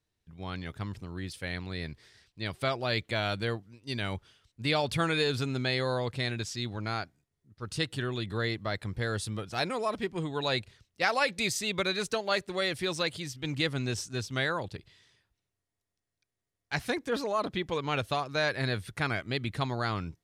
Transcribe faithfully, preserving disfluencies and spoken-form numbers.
one, you know, coming from the Reeves family, and, you know, felt like uh, there, you know, the alternatives in the mayoral candidacy were not particularly great by comparison. But I know a lot of people who were like, yeah, I like D C, but I just don't like the way it feels like he's been given this this mayoralty. I think there's a lot of people that might have thought that and have kind of maybe come around